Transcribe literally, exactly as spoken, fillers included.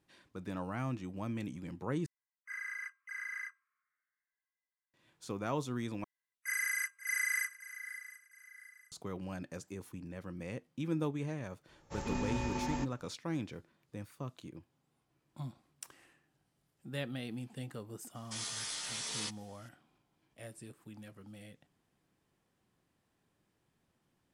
But then around you, one minute you embrace. So that was the reason why square one as if we never met, even though we have. But the way you would treat me like a stranger, then fuck you. Mm. That made me think of a song by More, As If We Never Met.